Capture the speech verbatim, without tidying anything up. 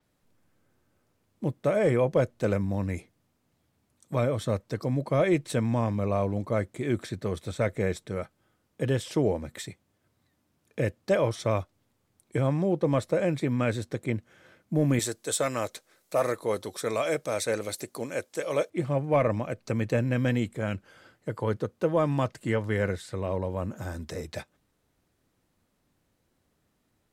Mutta ei opettele moni. Vai osaatteko mukaan itse maamme laulun kaikki yksitoista säkeistöä edes suomeksi? Ette osaa. Ihan muutamasta ensimmäisestäkin mumisette sanat tarkoituksella epäselvästi, kun ette ole ihan varma, että miten ne menikään, ja koitatte vain matkia vieressä laulavan äänteitä.